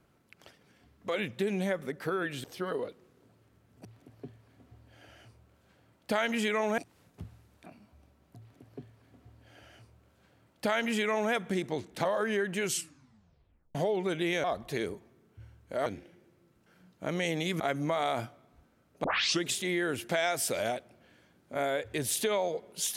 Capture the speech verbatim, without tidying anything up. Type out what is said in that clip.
but it didn't have the courage through it. Times you don't have, times you don't have people, or you're just holding it in, talk to. And, I mean, even I'm uh, about sixty years past that, uh, it's still, still